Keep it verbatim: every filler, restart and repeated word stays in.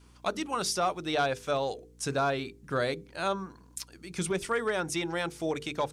I did want to start with the A F L today, Greg, um, because we're three rounds in, round four to kick off